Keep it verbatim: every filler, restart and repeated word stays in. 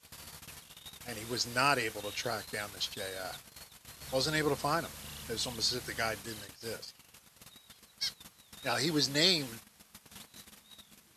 and he was not able to track down this J I. Wasn't able to find him. It was almost as if the guy didn't exist. Now, he was named